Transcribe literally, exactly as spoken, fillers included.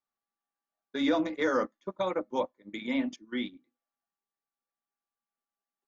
The young Arab took out a book and began to read.